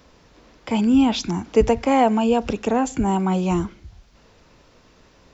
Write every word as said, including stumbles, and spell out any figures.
конечно ты такая моя прекрасная моя